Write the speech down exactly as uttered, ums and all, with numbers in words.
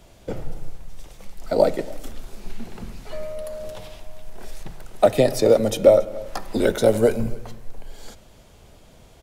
I like it. I can't say that much about lyrics I've written.